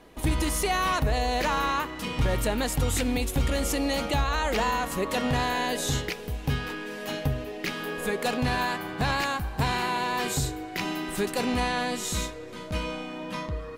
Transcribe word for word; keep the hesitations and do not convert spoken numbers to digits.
ፊት ሲያበራ በተመስጦ ስሜት ፍቅርን ስንጋራ ፍቅር ነሽ ፍቅር ነሽ ፍቅር ነሽ